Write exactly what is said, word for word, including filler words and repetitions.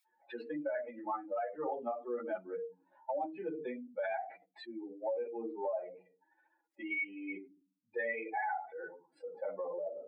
just think back in your mind, but if you're old enough to remember it, I want you to think back to what it was like the day after September eleventh.